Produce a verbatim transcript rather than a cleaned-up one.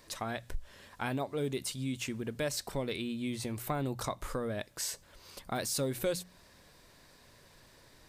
type and upload it to YouTube with the best quality using Final Cut Pro X. Alright, so first